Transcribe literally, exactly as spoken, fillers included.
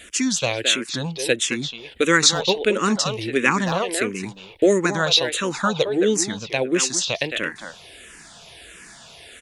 Choose thou, chieftain, said she, whether I shall open unto thee without announcing thee, or whether I shall tell her that rules here that thou wishest to enter.